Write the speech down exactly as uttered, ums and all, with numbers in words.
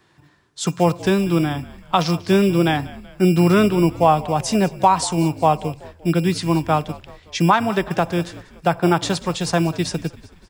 suportându-ne, ajutându-ne, îndurând unul cu altul, a ține pasul unul cu altul, îngăduiți-vă unul pe altul. Și mai mult decât atât, dacă în acest proces ai motiv să te